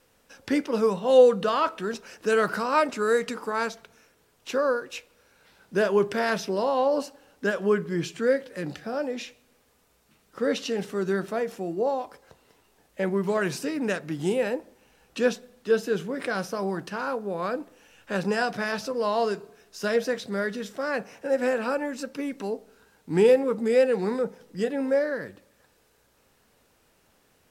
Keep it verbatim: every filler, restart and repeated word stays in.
People who hold doctrines that are contrary to Christ's church, that would pass laws that would restrict and punish Christians for their faithful walk. And we've already seen that begin. Just, just this week I saw where Taiwan has now passed a law that same-sex marriage is fine. And they've had hundreds of people, men with men and women, getting married.